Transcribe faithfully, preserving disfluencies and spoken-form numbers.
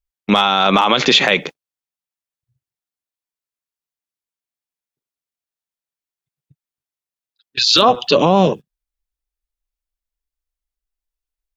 ما ما عملتش حاجه. بالظبط اه.